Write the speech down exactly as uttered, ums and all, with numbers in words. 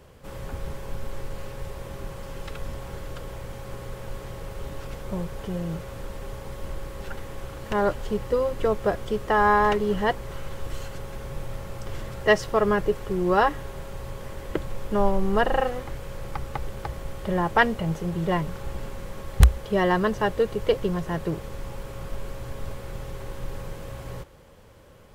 Oke, kalau gitu coba kita lihat tes formatif dua nomor delapan dan sembilan di halaman satu titik lima puluh satu.